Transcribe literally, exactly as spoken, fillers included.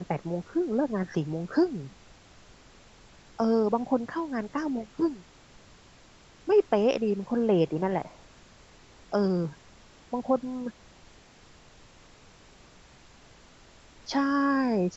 แปดโมงครึ่งเลิกงานสี่โมงครึ่งเออบางคนเข้างานเก้าโมงครึ่งไม่เป๊ะดีมันคนเลทดีนั่นแหละเออบางคนใช่